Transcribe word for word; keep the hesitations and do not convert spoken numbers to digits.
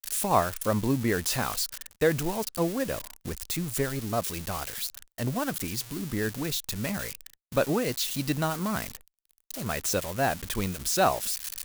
Far from Bluebeard's house, there dwelt a widow with two very lovely daughters, and one of these Bluebeard wished to marry, but which he did not mind. They might settle that between themselves.